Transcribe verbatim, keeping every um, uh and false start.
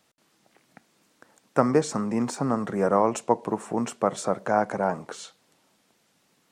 També s'endinsen en rierols poc profunds per cercar crancs.